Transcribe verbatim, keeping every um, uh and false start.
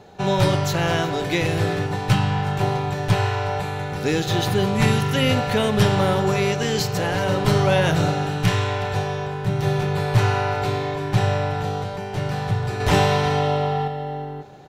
More time again. There's just a new thing coming my way this time around.